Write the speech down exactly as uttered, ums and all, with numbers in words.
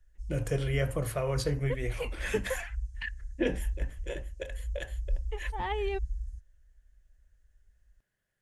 No te rías, por favor, soy muy viejo. Ay,